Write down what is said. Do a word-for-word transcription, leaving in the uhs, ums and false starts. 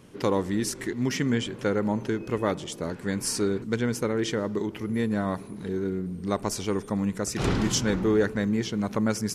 torowisk, musimy te remonty prowadzić, tak? Więc będziemy starali się, aby utrudnienia dla pasażerów komunikacji publicznej były jak najmniejsze, natomiast